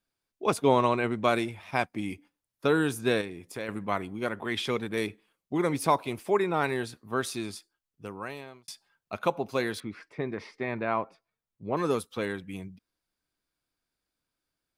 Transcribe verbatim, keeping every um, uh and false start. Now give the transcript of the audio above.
What's going on, everybody? Happy Thursday to everybody. We got a great show today. We're going to be talking 49ers versus the Rams. A couple players who tend to stand out. One of those players being